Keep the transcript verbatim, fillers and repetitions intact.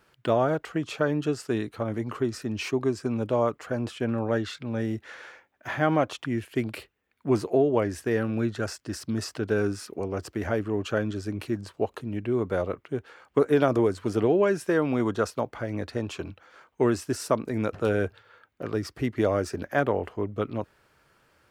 dietary changes, the kind of increase in sugars in the diet transgenerationally, how much do you think was always there and we just dismissed it as, well, that's behavioural changes in kids, what can you do about it? Well, in other words, was it always there and we were just not paying attention? Or is this something that the, at least P P Is in adulthood, but not